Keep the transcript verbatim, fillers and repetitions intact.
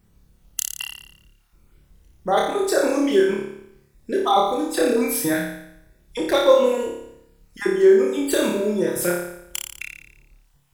Baako nkyɛn mu mmienu ne baako nkyɛn mu nsia nka bɔ mu yɛ mmienu nkyɛn mu mmiɛnsa.